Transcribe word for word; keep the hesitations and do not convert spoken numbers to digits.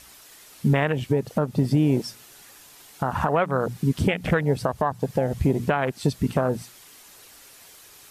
management of disease. Uh, however, you can't turn yourself off to therapeutic diets just because